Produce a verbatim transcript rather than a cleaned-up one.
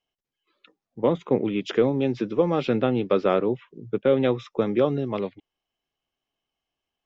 "Wąską uliczkę między dwoma rzędami bazarów wypełniał skłębiony malowniczy